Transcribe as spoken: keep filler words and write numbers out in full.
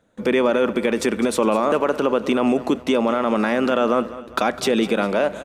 பெரிய வரவேற்பு கிடைச்சிருக்குன்னு சொல்லலாம். இந்த படத்தில் பார்த்தீங்கன்னா மூக்குத்தி அம்மனா நம்ம நயன்தாரா தான் காட்சி அளிக்கிறாங்க.